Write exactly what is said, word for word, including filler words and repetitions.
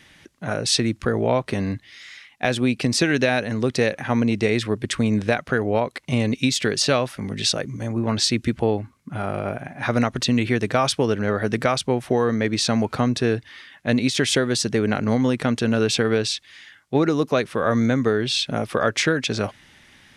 uh, city prayer walk. And as we considered that and looked at how many days were between that prayer walk and Easter itself, and we're just like, man, we want to see people uh, have an opportunity to hear the gospel that have never heard the gospel before. Maybe some will come to an Easter service that they would not normally come to another service. What would it look like for our members, uh, for our church as a